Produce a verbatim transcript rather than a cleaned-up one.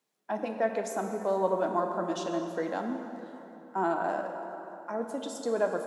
I think that gives some people a little bit more permission and freedom. Uh, I would say just do whatever